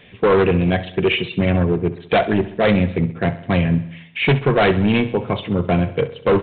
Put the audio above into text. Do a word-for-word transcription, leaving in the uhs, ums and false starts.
forward in an expeditious manner with its debt refinancing plan should provide meaningful customer benefits, both